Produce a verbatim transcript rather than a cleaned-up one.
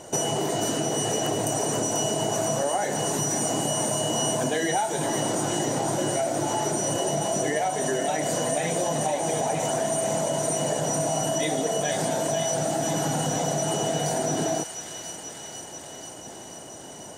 All right. And there you have it. There you have it. Your nice mango and jalapeno ice cream. Maybe look nice.